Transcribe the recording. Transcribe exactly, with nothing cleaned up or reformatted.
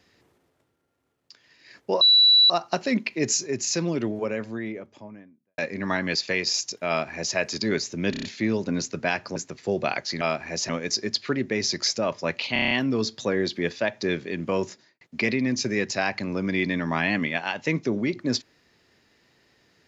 Well, I think it's it's similar to what every opponent that Inter Miami has faced uh, has had to do. It's the midfield and it's the back, it's the fullbacks. You know, has you know, it's it's pretty basic stuff. Like, can those players be effective in both getting into the attack and limiting Inter Miami? I think the weakness